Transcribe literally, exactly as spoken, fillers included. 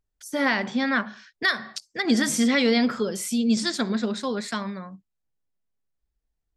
塞，天呐，那那你这其实还有点可惜，你是什么时候受的伤呢？